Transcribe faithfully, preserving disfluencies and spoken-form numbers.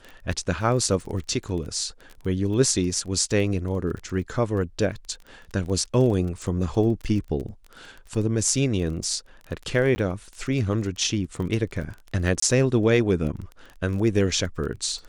at the house of Orticulus, where Ulysses was staying in order to recover a debt that was owing from the whole people. For the Messenians had carried off three hundred sheep from Ithaca, and had sailed away with them, and with their shepherds.